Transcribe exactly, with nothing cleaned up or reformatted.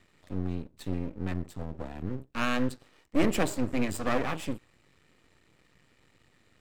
for me to mentor them. And the interesting thing is that I actually